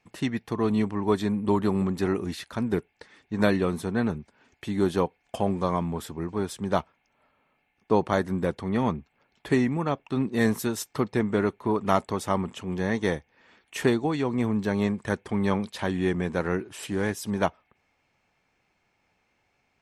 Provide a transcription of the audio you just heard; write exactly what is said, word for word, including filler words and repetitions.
티비 토론이 불거진 노령 문제를 의식한 듯 이날 연설에는 비교적 건강한 모습을 보였습니다. 또 바이든 대통령은 퇴임을 앞둔 옌스 스톨텐베르크 나토 사무총장에게 최고 영예훈장인 대통령 자유의 메달을 수여했습니다.